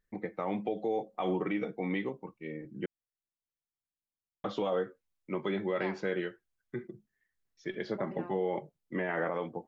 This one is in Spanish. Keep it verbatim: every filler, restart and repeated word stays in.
como que estaba un poco aburrida conmigo porque yo era suave, no podía jugar en Ya, serio. Sí, eso ya. tampoco me ha agradado un poco.